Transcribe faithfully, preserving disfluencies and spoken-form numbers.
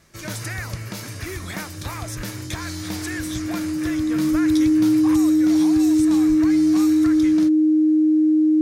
Just down, you have paused. Got this one thing you're lacking.